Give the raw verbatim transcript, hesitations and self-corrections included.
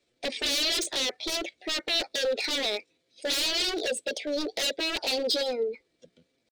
The flowers are pink-purple in color. Flowering is between April and June.